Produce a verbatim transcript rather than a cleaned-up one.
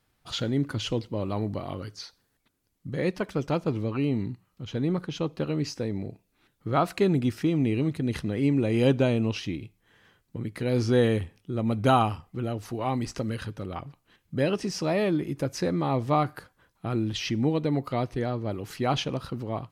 שנים קשות בעולם ובארץ. בעת הקלטת הדברים, השנים הקשות טרם הסתיימו, ואף כן נגיפים נראים כנכנעים לידע האנושי, במקרה זה למדע ולרפואה מסתמכת עליו. בארץ ישראל התעצם מאבק על שימור הדמוקרטיה ועל אופייה של החברה,